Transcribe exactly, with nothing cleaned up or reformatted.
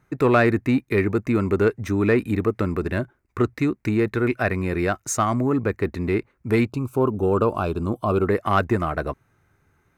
ആയിരത്തി തൊള്ളായിരത്തി എഴുപത്തിയൊൻപത് ജൂലൈ ഇരുപത്തൊൻപതിന് പൃഥ്വി തിയേറ്ററിൽ അരങ്ങേറിയ സാമുവൽ ബെക്കറ്റിൻ്റെ വെയ്റ്റിംഗ് ഫോർ ഗോഡോ ആയിരുന്നു അവരുടെ ആദ്യ നാടകം.